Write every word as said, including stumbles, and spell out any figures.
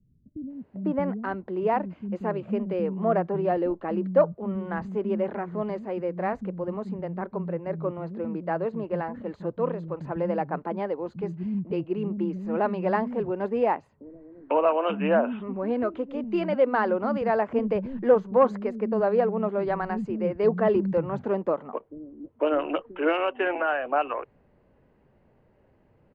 Piden ampliar esa vigente moratoria al eucalipto. Una serie de razones hay detrás que podemos intentar comprender con nuestro invitado. Es Miguel Ángel Soto, responsable de la campaña de bosques de Greenpeace. Hola Miguel Ángel, buenos días. Hola, buenos días. Bueno, ¿qué, qué tiene de malo, no? Dirá la gente, los bosques, que todavía algunos lo llaman así, de, de eucalipto en nuestro entorno. Bueno, no, primero no tienen nada de malo.